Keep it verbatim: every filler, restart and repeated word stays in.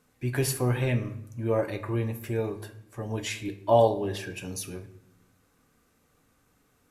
Because for him you are a green field from which he always returns with